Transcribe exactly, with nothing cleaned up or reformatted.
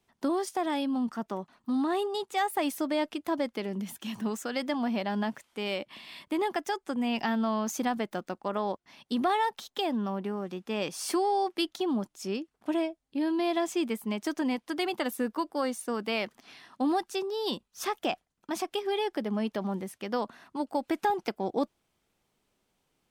どうしたらいいもんかと、もう毎日朝磯辺焼き食べてるんですけど、それでも減らなくて、でなんかちょっとねあの調べたところ、茨城県の料理で小引き餅、これ有名らしいですね。ちょっとネットで見たらすっごく美味しそうで、お餅に鮭、まあ、鮭フレークでもいいと思うんですけど、もうこうペタンってこう折っ